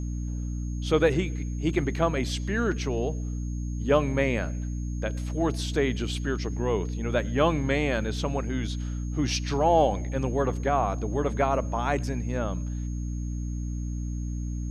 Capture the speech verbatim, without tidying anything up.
so that he, he can become a spiritual young man, that fourth stage of spiritual growth. You know, that young man is someone who's, who's strong in the Word of God. The Word of God abides in him.